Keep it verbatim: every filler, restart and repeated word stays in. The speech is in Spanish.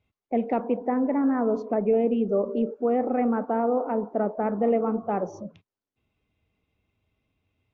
El capitán Granados cayó herido y fue rematado al tratar de levantarse.